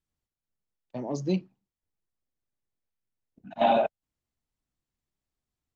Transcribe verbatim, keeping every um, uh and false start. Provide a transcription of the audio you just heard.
فاهم قصدي؟